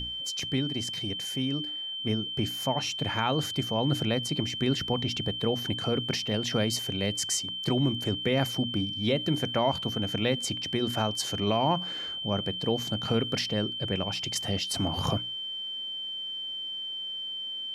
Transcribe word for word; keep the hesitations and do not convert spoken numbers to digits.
Das Spiel riskiert viel, weil bei fast der Hälfte von allen Verletzungen im Spielsport ist die betroffene Körperstelle schon eins verletzt gewesen. Darum empfiehlt B F U bei jedem Verdacht auf eine Verletzung das Spielfeld zu verlassen und an der betroffenen Körperstelle einen Belastungstest zu machen.